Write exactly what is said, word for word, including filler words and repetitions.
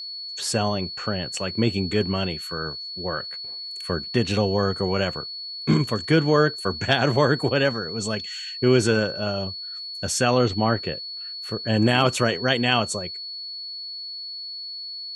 selling prints, like making good money for work, for digital work or whatever, for good work, for bad work, whatever. It was like, it was a, a, a seller's market for, and now it's right, right now it's like